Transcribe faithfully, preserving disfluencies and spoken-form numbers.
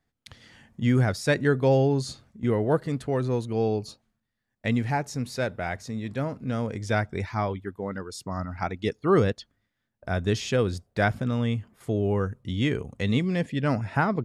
you have set your goals, you are working towards those goals, and you've had some setbacks and you don't know exactly how you're going to respond or how to get through it, uh, this show is definitely for you. And even if you don't have a